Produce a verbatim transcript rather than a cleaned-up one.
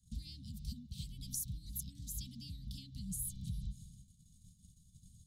program of competitive sports on our state-of-the-art campus.